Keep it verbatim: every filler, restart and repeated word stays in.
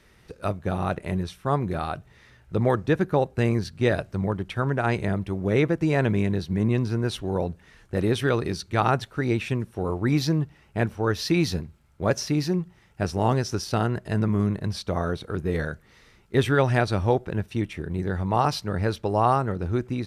of God and is from God. The more difficult things get, the more determined I am to wave at the enemy and his minions in this world that Israel is God's creation for a reason and for a season. What season? As long as the sun and the moon and stars are there. Israel has a hope and a future. Neither Hamas nor Hezbollah nor the Houthis